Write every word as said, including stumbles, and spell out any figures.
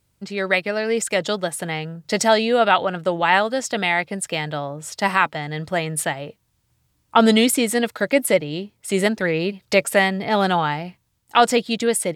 to your regularly scheduled listening to tell you about one of the wildest American scandals to happen in plain sight. On the new season of Crooked City, Season three, Dixon, Illinois, I'll take you to a city